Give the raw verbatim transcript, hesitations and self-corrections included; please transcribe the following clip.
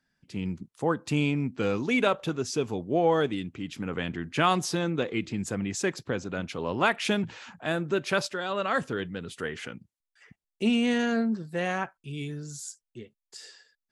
eighteen fourteen, the lead up to the Civil War, the impeachment of Andrew Johnson, the eighteen seventy-six presidential election, and the Chester Alan Arthur administration. And that is it.